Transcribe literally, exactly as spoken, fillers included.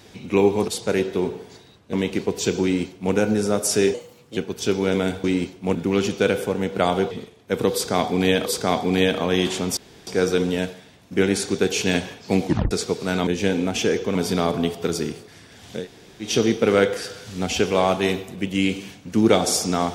dlouho prosperitu. Ekonomiky potřebují modernizaci, že potřebujeme důležité reformy právě Evropská unie, Evropská unie, ale i členské země byly skutečně konkurenceschopné, že naše ekonomiky na mezinárodních trzích. Klíčový prvek naše vlády vidí důraz na